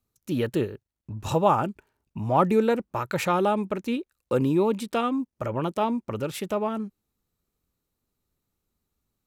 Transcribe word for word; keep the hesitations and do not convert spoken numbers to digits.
यत् भवान् माड्युलर् पाकशालां प्रति अनियोजितां प्रवणतां प्रदर्शितवान्।